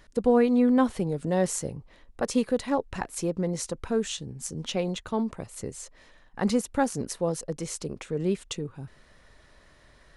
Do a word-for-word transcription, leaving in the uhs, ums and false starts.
The boy knew nothing of nursing, but he could help Patsy administer potions and change compresses, and his presence was a distinct relief to her.